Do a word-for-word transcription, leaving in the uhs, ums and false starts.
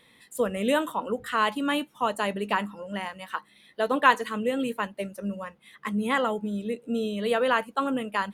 ส่วนในเรื่องของลูกค้าที่ไม่พอใจบริการของโรงแรมเนี่ยค่ะเราต้องการจะทำเรื่องรีฟันเต็มจำนวนอันนี้เรามีมีระยะเวลาที่ต้องดำเนินการ